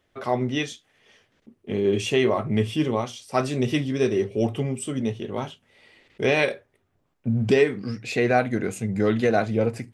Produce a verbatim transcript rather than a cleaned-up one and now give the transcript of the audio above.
akan bir e, şey var, nehir var. Sadece nehir gibi de değil, hortumumsu bir nehir var. Ve dev şeyler görüyorsun, gölgeler, yaratık